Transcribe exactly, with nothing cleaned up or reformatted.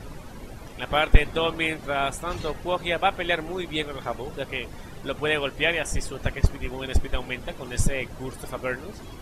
La parte dos, mientras tanto, Quogia va a pelear muy bien con el Jabú, ya que lo puede golpear y así su ataque speed y movement speed aumenta con ese Curse of Avernus.